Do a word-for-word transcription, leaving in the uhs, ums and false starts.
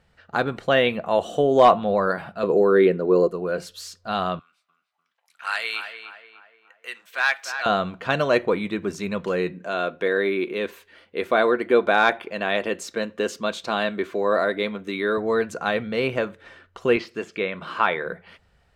I've been playing a whole lot more of Ori and the Will of the Wisps. Um, I, in fact, um, kind of like what you did with Xenoblade, uh, Barry. If if I were to go back and I had, had spent this much time before our Game of the Year awards, I may have placed this game higher.